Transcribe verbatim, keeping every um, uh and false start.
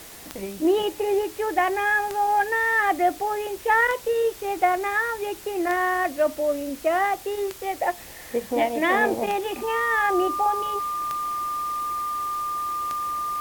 Mi triciu da nam de povinciati se da nam vecina do povinciati se da nam perihnia mi pomin